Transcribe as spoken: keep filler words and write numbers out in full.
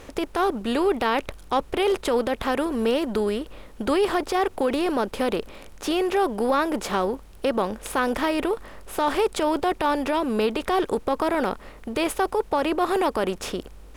ତ blue Dart April ଚଉଦ ଠାରୁ ମେ ଦୁଇ ଦୁଇ ହଜାର କୋଡ଼ିଏ ମଧ୍ୟରେ ଚୀନର ଗୁଆଙ୍ଗ ଝାଉ ଏବଂ ସାଙ୍ଘାଇରୁ ଶହେ ଚଉଦ ଟନ୍ର ମେଡ଼ିକାଲ ଉପକରଣ ଦେଶକୁ ପରିବହନ କରିଛି।